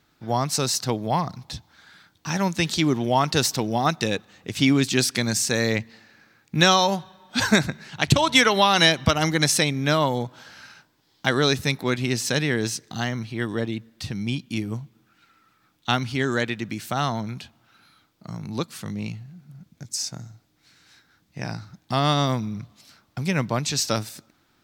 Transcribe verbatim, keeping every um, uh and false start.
wants us to want. I don't think he would want us to want it if he was just going to say, no, I told you to want it, but I'm going to say no. I really think what he has said here is, I'm here ready to meet you. I'm here ready to be found. Um, look for me. That's, uh, yeah. Um, I'm getting a bunch of stuff